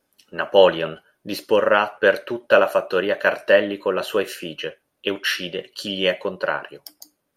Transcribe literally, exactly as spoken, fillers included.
Napoleon disporrà per tutta la fattoria cartelli con la sua effigie, e uccide chi gli è contrario.